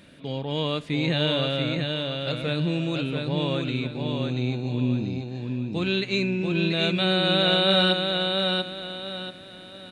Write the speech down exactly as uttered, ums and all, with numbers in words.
طرافها أفهم الغالبون قل إنما